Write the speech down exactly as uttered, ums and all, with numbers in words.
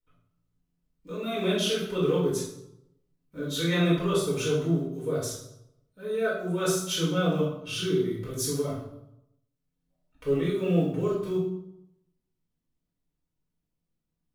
До найменших подробиць. Адже я не просто вже був у вас, а я у вас чимало жив і працював. По лівому борту